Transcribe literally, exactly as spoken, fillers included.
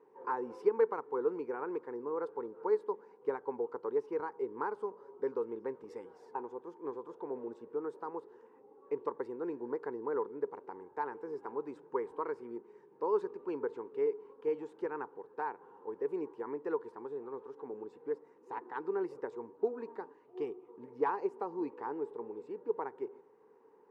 a diciembre para poderlos migrar al mecanismo de obras por impuesto, que la convocatoria cierra en marzo del dos mil veintiséis. A nosotros, nosotros como municipio no estamos entorpeciendo ningún mecanismo del orden departamental, antes estamos dispuestos a recibir todo ese tipo de inversión que, que ellos quieran aportar. Hoy definitivamente lo que estamos haciendo nosotros como municipio es sacando una licitación pública que ya está adjudicada en nuestro municipio para que